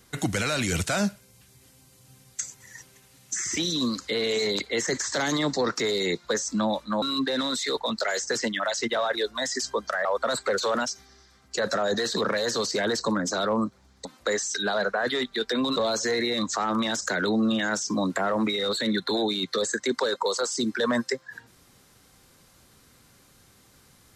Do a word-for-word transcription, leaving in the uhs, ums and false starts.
¿Recupera la libertad? Sí, eh, es extraño porque pues no, no denuncio contra este señor hace ya varios meses, contra otras personas que a través de sus redes sociales comenzaron, pues la verdad yo, yo tengo una serie de infamias, calumnias, montaron videos en YouTube y todo este tipo de cosas simplemente